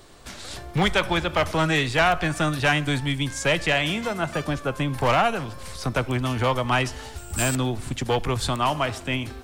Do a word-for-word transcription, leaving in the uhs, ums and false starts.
Muita coisa para planejar, pensando já em dois mil e vinte e sete, ainda na sequência da temporada. Santa Cruz não joga mais, né, no futebol profissional, mas tem